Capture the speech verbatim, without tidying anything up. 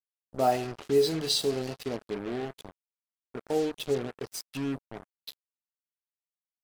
By increasing the salinity of the water, the alter its dew point.